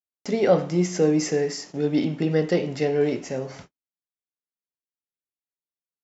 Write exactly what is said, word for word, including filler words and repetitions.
Three of these services will be implemented in January itself.